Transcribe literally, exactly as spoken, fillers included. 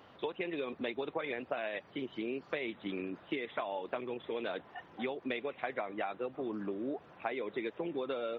昨天这个美国的官员在进行背景介绍当中说呢，由美国财长雅各布卢，还有这个中国的